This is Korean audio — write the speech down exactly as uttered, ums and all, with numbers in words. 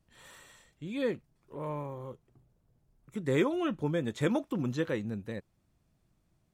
이게 어, 그 내용을 보면요. 제목도 문제가 있는데